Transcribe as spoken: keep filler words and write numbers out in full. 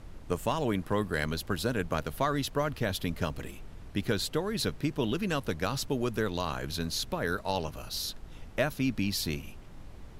The following program is presented by the Far East Broadcasting Company because stories of people living out the gospel with their lives inspire all of us. F E B C.